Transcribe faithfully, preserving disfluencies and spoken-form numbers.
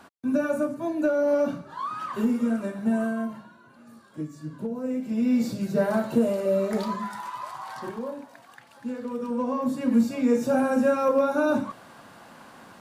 다섯 번 더 이겨내면 끝이 보이기 시작해. 그리고 예고도 없이 무시게 찾아와.